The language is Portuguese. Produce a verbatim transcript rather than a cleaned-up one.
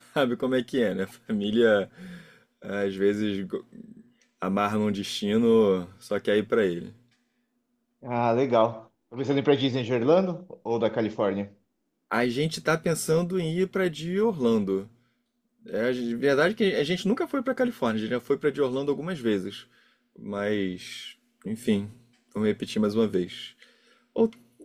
Sabe como é que é, né? Família às vezes go- amarra num destino só que aí pra ele. Ah, legal. Tá pensando em ir pra Disney de Orlando ou da Califórnia? A gente tá pensando em ir pra de Orlando. É, de verdade que a gente nunca foi pra Califórnia, a gente já foi pra de Orlando algumas vezes. Mas, enfim, vamos repetir mais uma vez. Ou